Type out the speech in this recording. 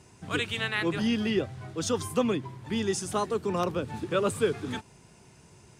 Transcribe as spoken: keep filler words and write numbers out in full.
وريكينا انا عندي وبيل ليا وشوف صدمني بيلي شي ساعطوكم هربان يلا سير